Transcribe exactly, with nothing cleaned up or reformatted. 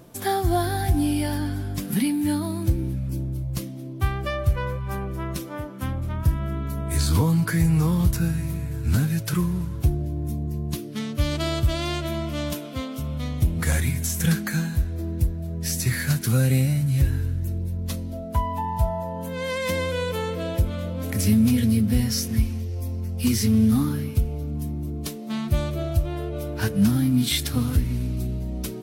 Основания времен и звонкой нотой на ветру горит строка стихотворения, где мир небесный и земной одной мечтой